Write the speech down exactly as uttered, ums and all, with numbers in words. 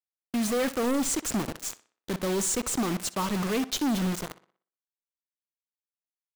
He was there for only six months, but those six months brought a great change in his life.